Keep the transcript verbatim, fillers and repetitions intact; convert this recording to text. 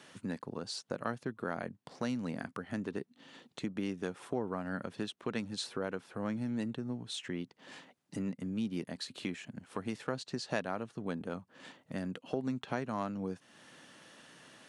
of Nicholas that Arthur Gride plainly apprehended it to be the forerunner of his putting his threat of throwing him into the street in immediate execution, for he thrust his head out of the window, and holding tight on with